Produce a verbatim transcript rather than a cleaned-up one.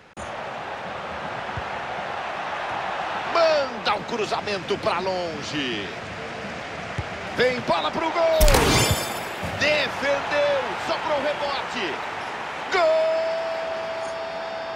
Manda um cruzamento para longe. Vem bola pro gol. Defendeu, sobrou o rebote. Gol!